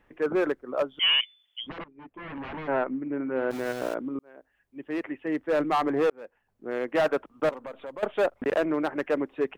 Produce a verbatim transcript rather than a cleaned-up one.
كذلك الاشجار الزيتون معناها من من النفايات اللي يسيب فيها المعمل هذا قاعده تضر برشا برشا، لانه نحن كمتساكنين